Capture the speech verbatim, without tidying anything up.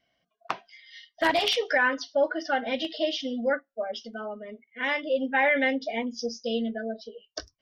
Foundation grants focus on education, workforce development, and environment and sustainability.